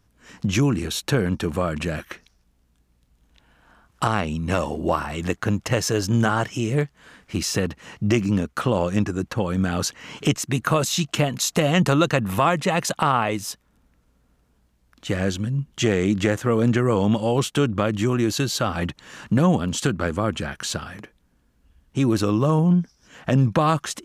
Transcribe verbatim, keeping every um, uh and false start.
Julius turned to Varjak. "I know why the Contessa's not here," he said, digging a claw into the toy mouse. "It's because she can't stand to look at Varjak's eyes." Jasmine, Jay, Jethro, and Jerome all stood by Julius's side. No one stood by Varjak's side. He was alone and boxed